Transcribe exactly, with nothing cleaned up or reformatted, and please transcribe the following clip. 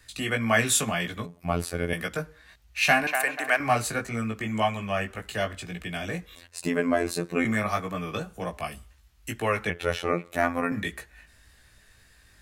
Steven മൈൽസുമായിരുന്നു മത്സര രംഗത്ത്. Shannon ഫെൽറ്റിമാൻ മത്സരത്തിൽ നിന്ന് പിൻവാങ്ങുന്നതായി പ്രഖ്യാപിച്ചതിന് പിന്നാലെ സ്റ്റീവൻ മൈൽസ് പ്രീമിയർ ആകുമെന്നത് ഉറപ്പായി. ഇപ്പോഴത്തെ ട്രഷറർ കാമറൺ ഡിക്ക്